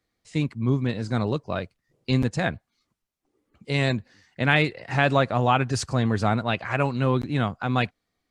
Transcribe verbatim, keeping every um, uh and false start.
think movement is going to look like in the ten. And, and I had like a lot of disclaimers on it. Like, I don't know, you know, I'm like,